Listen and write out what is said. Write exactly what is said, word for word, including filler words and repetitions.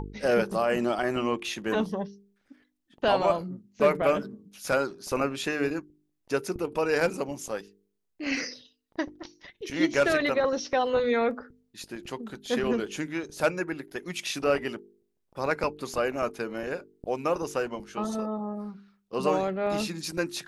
Evet, aynen aynen o kişi benim. Tamam. Ama Tamam. bak Süper. ben sen, sana bir şey vereyim. Yatır da parayı her zaman say. Çünkü Hiç de öyle bir gerçekten alışkanlığım yok. işte çok kötü şey oluyor. Çünkü seninle birlikte üç kişi daha gelip para kaptırsa aynı A T M'ye, onlar da saymamış olsa, Aa, o zaman doğru. işin içinden çık